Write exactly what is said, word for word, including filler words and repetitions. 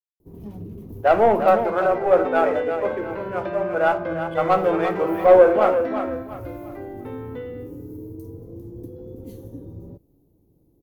La monja cerró la puerta y dejó que como una sombra llamándome con un pavo del mar.